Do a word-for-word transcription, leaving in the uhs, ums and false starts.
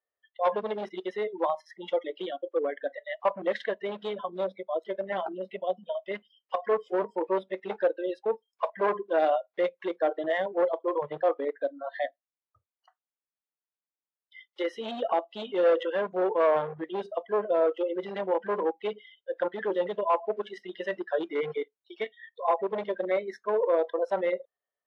तो आप लोगों ने भी इस तरीके से वहाँ से स्क्रीनशॉट लेके यहाँ पर प्रोवाइड कर देना है। अब नेक्स्ट करते हैं कि हमने उसके बाद क्या करना है, हमने उसके बाद यहाँ पे अपलोड फोर फोटोज पे क्लिक करते हुए इसको अपलोड पे क्लिक कर देना है और अपलोड होने का वेट करना है। जैसे ही आपकी जो है वो वीडियोस अपलोड जो इमेजेस हैं वो अपलोड होके कंप्लीट हो जाएंगे तो आपको कुछ इस तरीके से दिखाई देंगे। ठीक है, तो आप लोगों ने क्या करना है, इसको थोड़ा सा मैं